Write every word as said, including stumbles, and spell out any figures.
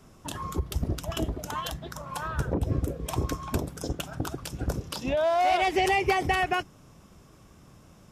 से नहीं चलता है।